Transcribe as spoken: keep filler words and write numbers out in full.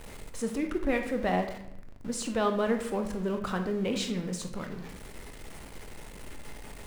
As the three prepared for bed, Mister Bell muttered forth a little condemnation of Mister Thornton.